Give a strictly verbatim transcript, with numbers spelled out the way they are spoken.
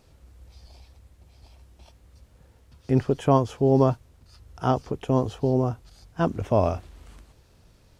input transformer, output transformer, amplifier.